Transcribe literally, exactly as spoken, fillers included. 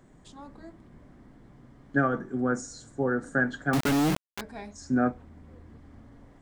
group? No, it was for a French company. Okay. It's not